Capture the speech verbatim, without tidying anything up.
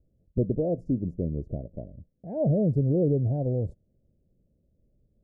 But the Brad Stevens thing is kind of funny. Al Harrington really didn't have a little